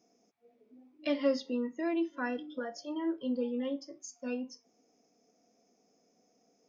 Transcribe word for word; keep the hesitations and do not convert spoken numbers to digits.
It has been certified platinum in the United States.